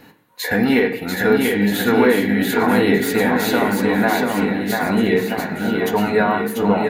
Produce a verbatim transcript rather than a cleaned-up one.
辰野停车区是位于长野县上野奈郡辰野町的中央中